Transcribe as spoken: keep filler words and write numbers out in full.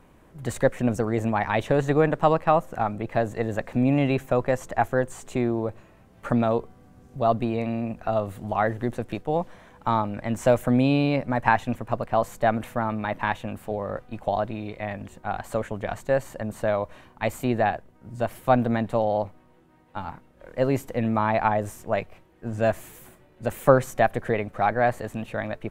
description of the reason why I chose to go into public health, um, because it is a community-focused efforts to promote well-being of large groups of people. Um, and so for me, my passion for public health stemmed from my passion for equality and uh, social justice. And so I see that the fundamental, uh, at least in my eyes, like the, f the first step to creating progress is ensuring that people